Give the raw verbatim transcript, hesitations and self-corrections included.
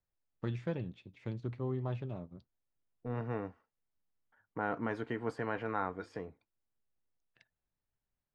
Foi diferente, diferente do que eu imaginava. Uhum. Mas, mas o que que você imaginava, assim?